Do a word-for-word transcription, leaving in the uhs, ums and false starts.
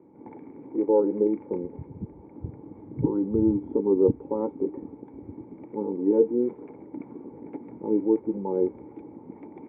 we've already made some, removed some of the plastic around the edges. I'll be working my